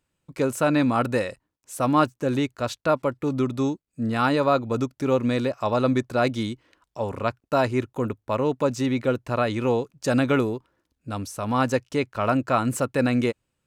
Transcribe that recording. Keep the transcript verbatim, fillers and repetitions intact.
ಕೆಲ್ಸನೇ ಮಾಡ್ದೇ ಸಮಾಜ್ದಲ್ಲಿ ಕಷ್ಟಪಟ್ಟು ದುಡ್ದು ನ್ಯಾಯವಾಗ್ ಬದುಕ್ತಿರೋರ್ ಮೇಲೆ ಅವಲಂಬಿತ್ರಾಗಿ ಅವ್ರ್ ರಕ್ತ ಹೀರ್ಕೊಂಡ್ ಪರೋಪಜೀವಿಗಳ್ ಥರ ಇರೋ ಜನಗಳು ನಮ್ ಸಮಾಜಕ್ಕೇ ಕಳಂಕ ಅನ್ಸತ್ತೆ ನಂಗೆ.